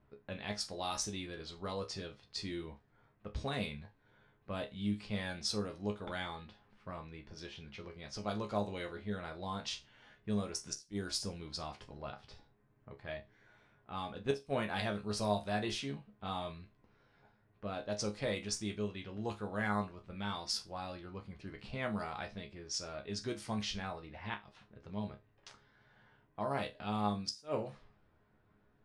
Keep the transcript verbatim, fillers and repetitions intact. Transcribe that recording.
an x velocity that is relative to the plane, but you can sort of look around from the position that you're looking at. So if I look all the way over here and I launch, you'll notice the sphere still moves off to the left. Okay. Um, at this point, I haven't resolved that issue, um, but that's okay. Just the ability to look around with the mouse while you're looking through the camera, I think, is uh, is good functionality to have at the moment. All right. Um, so